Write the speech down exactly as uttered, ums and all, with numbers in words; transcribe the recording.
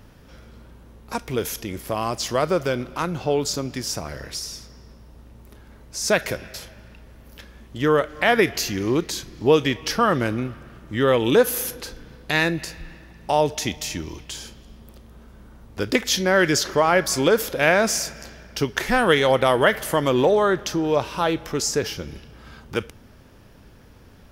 Uplifting thoughts rather than unwholesome desires. Second, your attitude will determine your lift and altitude. The dictionary describes lift as to carry or direct from a lower to a high position. The